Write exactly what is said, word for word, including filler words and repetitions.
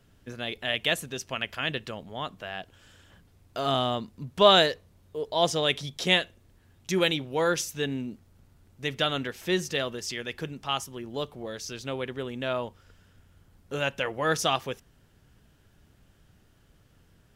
And I, I guess at this point I kind of don't want that. Um, but also, like, he can't do any worse than they've done under Fizdale this year. They couldn't possibly look worse. There's no way to really know that they're worse off with